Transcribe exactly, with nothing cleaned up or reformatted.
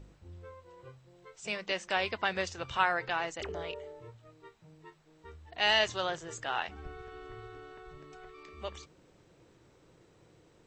Same with this guy. You can find most of the pirate guys at night. As well as this guy. Whoops.